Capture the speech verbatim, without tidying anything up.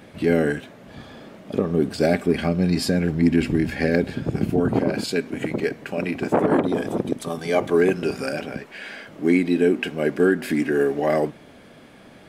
yard. I don't know exactly how many centimeters we've had. The forecast said we could get twenty to thirty. I think it's on the upper end of that. I weighed it out to my bird feeder a while